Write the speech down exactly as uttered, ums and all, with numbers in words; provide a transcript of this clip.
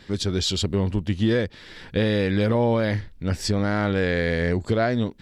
invece adesso sappiamo tutti chi è, è l'eroe nazionale ucraino.